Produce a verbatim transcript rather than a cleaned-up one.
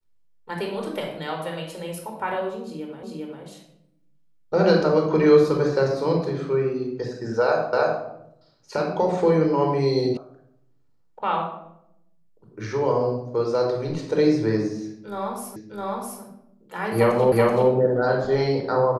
Mas tem muito tempo, né? Obviamente nem se compara hoje em dia, mas dia, mas. Olha, eu estava curioso sobre esse assunto e fui pesquisar, tá? Sabe qual foi o nome Qual? João? Foi usado vinte e três vezes. Nossa, nossa. Ai, E é quanto uma, tempo e é uma faz? homenagem a uma